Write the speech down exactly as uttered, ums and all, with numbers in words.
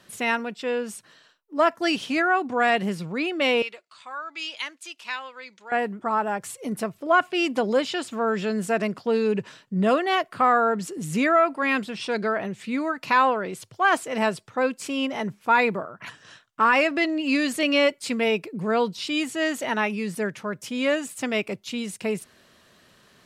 sandwiches. Luckily, Hero Bread has remade carby, empty-calorie bread products into fluffy, delicious versions that include no net carbs, zero grams of sugar, and fewer calories. Plus, it has protein and fiber. I have been using it to make grilled cheeses, and I use their tortillas to make a cheese case.